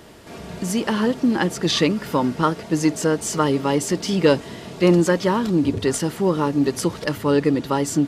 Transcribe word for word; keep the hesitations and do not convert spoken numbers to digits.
Sie erhalten als Geschenk vom Parkbesitzer zwei weiße Tiger, denn seit Jahren gibt es hervorragende Zuchterfolge mit weißen